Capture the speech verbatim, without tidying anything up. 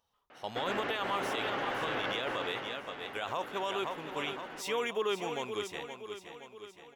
সময়মতে আমাৰ চেকখন নিদিয়াৰ বাবে গ্ৰাহক সেৱালৈ ফোন কৰি চিঞৰিবলৈ মোৰ মন গৈছে।